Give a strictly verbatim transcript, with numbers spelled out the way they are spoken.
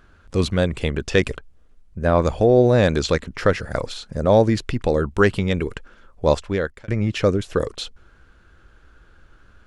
Those men came to take it. Now the whole land is like a treasure house, and all these people are breaking into it, whilst we are cutting each other's throats.